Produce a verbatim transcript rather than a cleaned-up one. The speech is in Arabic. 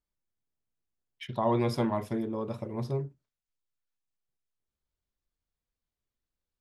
مش متعود مثلا مع الفريق اللي هو دخله مثلا.